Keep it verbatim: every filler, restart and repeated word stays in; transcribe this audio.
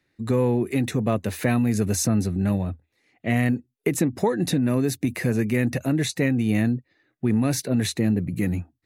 go into about the families of the sons of Noah. And it's important to know this because, again, to understand the end, we must understand the beginning.